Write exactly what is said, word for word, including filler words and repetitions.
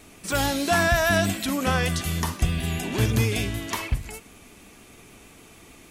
Stranded tonight with me.